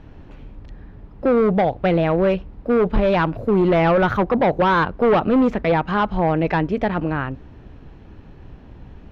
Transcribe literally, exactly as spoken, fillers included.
กูบอกไปแล้วเว้ยกูพยายามคุยแล้วแล้วเขาก็บอกว่ากูอะไม่มีศักยภาพพอในการที่จะทำงาน